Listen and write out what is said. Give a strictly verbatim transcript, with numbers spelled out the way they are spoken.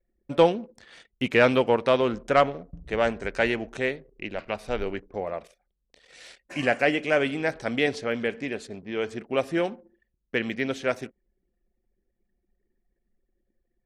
y quedando cortado el tramo que va entre calle Busqué y la plaza de Obispo Galarza. Y la calle Clavellinas también se va a invertir el sentido de circulación, permitiéndose la circulación